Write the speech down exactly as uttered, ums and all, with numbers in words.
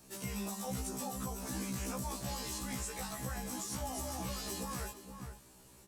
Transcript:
In my ultimate company, now I'm on the streets, I got a brand new song. Learn the word.